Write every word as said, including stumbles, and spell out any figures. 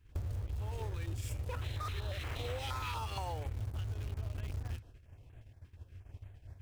Holy shit! Wow!